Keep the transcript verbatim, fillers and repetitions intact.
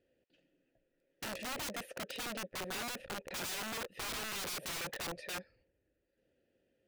Und wieder diskutieren die Bewohner von Palermo, wer der Mörder sein könnte.